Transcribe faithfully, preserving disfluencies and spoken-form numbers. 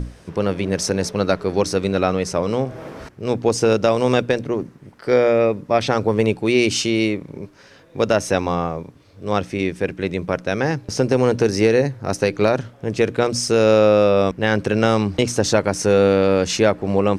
Până vineri să ne spună dacă vor să vină la noi sau nu. Nu pot să dau nume pentru că așa am convenit cu ei și vă dați seama, nu ar fi fair play din partea mea. Suntem în întârziere, asta e clar. Încercăm să ne antrenăm mix așa ca să și acumulăm